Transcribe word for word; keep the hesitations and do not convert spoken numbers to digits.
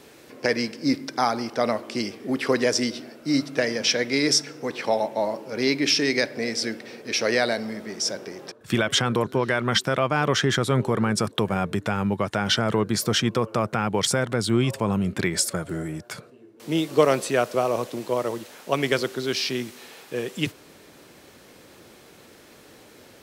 pedig itt állítanak ki. Úgyhogy ez így, így teljes egész, hogyha a régiséget nézzük, és a jelen művészetét. Filep Sándor polgármester a város és az önkormányzat további támogatásáról biztosította a tábor szervezőit, valamint résztvevőit. Mi garanciát vállalhatunk arra, hogy amíg ez a közösség itt